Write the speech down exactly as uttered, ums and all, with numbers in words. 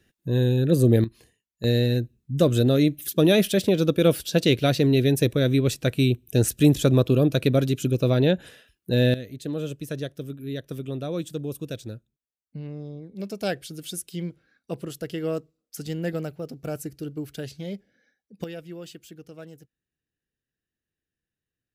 Yy, rozumiem. Yy, dobrze, no i wspomniałeś wcześniej, że dopiero w trzeciej klasie mniej więcej pojawiło się taki ten sprint przed maturą, takie bardziej przygotowanie. Yy, I czy możesz opisać, jak to, wy- jak to wyglądało i czy to było skuteczne? Yy, no to tak, przede wszystkim oprócz takiego codziennego nakładu pracy, który był wcześniej, pojawiło się przygotowanie typu